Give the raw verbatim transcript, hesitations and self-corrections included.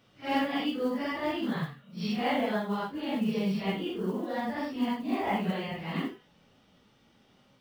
Karena itu kata lima, jika dalam waktu yang dijanjikan itu lantas pihaknya tak dibayarkan,